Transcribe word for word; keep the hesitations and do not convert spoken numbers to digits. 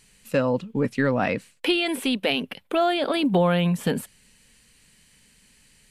filled with your life. P N C Bank. Brilliantly boring since